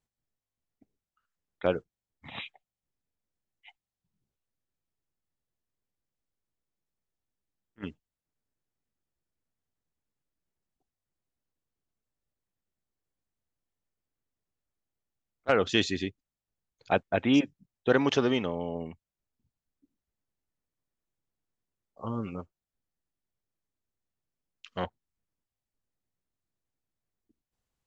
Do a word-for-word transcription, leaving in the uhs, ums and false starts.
Claro. Mm. Claro, sí, sí, sí. A, a ti, ¿tú eres mucho de vino? Ah, no. Ah,